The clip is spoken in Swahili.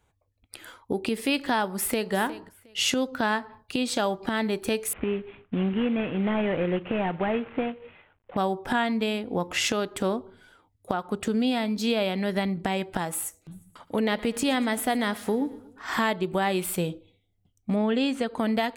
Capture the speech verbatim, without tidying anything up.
Ukifika Busega, shuka kisha upande teksi nyingine inayoelekea Bwaise kwa upande wa kushoto kwa kutumia njia ya Northern Bypass. Unapitia Masanafu hadi Bwaise. Muulize kondakta